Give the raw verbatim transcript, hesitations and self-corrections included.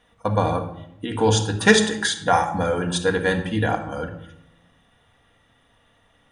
above equals statistics dot mode instead of N P dot mode.